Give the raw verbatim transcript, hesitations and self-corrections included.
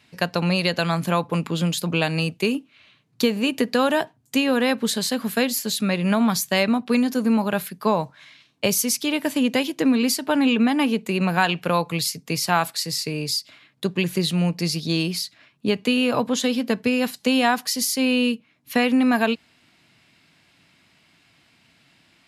εκατομμύρια των ανθρώπων που ζουν στον πλανήτη. Και δείτε τώρα τι ωραία που σας έχω φέρει στο σημερινό μας θέμα, που είναι το δημογραφικό. Εσείς, κύριε καθηγητά, έχετε μιλήσει επανειλημμένα για τη μεγάλη πρόκληση της αύξησης του πληθυσμού της γης, γιατί όπως έχετε πει, αυτή η αύξηση φέρνει μεγαλύτερη